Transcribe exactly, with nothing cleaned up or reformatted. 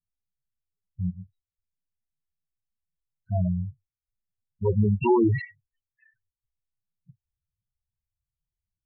À, một mình tôi